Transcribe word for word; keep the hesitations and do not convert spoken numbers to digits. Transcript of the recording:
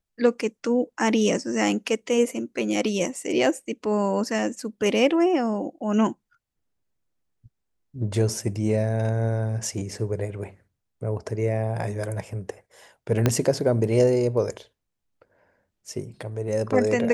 lo que tú harías, o sea, ¿en qué te desempeñarías? ¿Serías tipo, o sea, superhéroe o, o no? Yo sería, sí, superhéroe. Me gustaría ayudar a la gente. Pero en ese caso cambiaría de poder. Sí, cambiaría de ¿Cuál poder. tendría